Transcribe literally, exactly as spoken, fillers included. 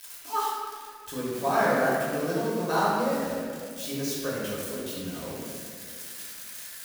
To inquire after the little Cloudier, she has sprained her foot, you know.